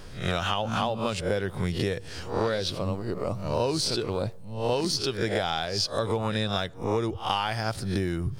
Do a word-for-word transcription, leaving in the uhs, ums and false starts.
You know, how how much better can we get? Whereas fun over here, bro. Most of, most of the guys are going in like, what do I have to do